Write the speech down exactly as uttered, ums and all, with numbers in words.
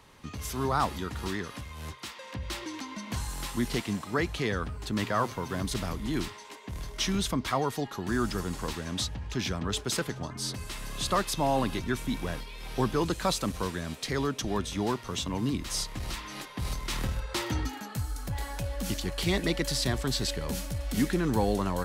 throughout your career. We've taken great care to make our programs about you. Choose from powerful career-driven programs to genre-specific ones. Start small and get your feet wet, or build a custom program tailored towards your personal needs. If you can't make it to San Francisco, you can enroll in our